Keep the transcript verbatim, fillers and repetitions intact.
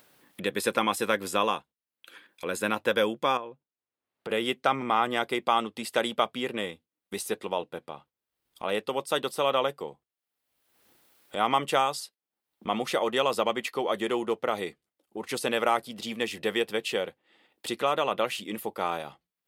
Kde by se tam asi tak vzala? Leze na tebe úpal? Prej tam má nějakej pánutý starý papírny, vysvětloval Pepa. Ale je to odsaď docela daleko. Já mám čas. Mamuša odjela za babičkou a dědou do Prahy. Určitě se nevrátí dřív než v devět večer. Přikládala další info Kája.